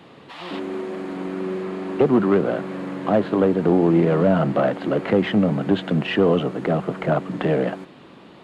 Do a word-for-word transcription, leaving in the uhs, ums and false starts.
Edward River, isolated all year round by its location on the distant shores of the Gulf of Carpentaria,